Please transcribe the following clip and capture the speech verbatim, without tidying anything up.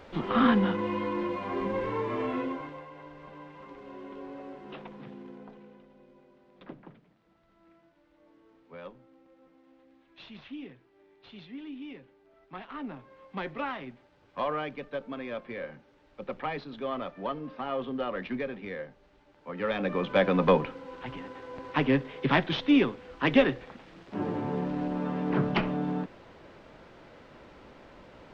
معانا. Well? She's here. She's really here. My Anna, my bride. All right, get that money up here. But the price has gone up. one thousand dollars. You get it here. Or your Anna goes back on the boat. I get it. I get it. If I have to steal, I get it.